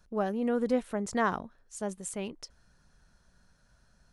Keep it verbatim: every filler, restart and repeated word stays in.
"Well, you know the difference now," says the saint.